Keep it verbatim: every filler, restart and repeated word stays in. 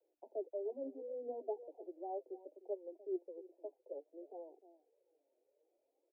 I said, a woman who knew no better had advised me to pretend when Peter was a soft person in his heart.